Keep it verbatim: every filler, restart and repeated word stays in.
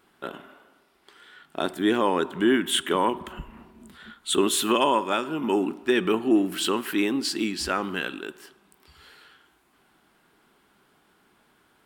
att vi har ett budskap som svarar mot det behov som finns i samhället.